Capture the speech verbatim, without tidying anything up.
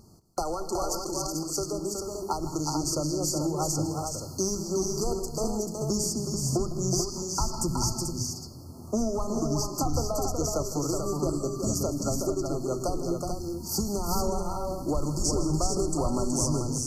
I want to ask President Museveni and President Samia Suluhu Hassan, if you get any busy bodies activists who want to destabilize the sovereignty and the peace and tranquility of your country, fina hawa warudishe nyumbani tuwamalizie.